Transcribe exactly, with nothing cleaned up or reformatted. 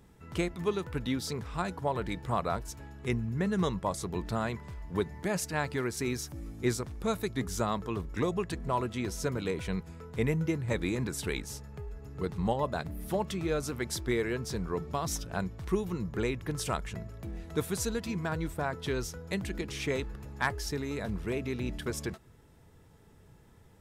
capable of producing high-quality products in minimum possible time with best accuracies, is a perfect example of global technology assimilation in Indian heavy industries. With more than forty years of experience in robust and proven blade construction, the facility manufactures intricate shape, axially and radially twisted